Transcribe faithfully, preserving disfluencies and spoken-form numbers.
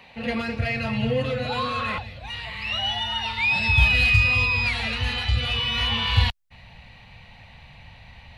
ముఖ్యమంత్రి అయిన మూడు నెలల్లోనే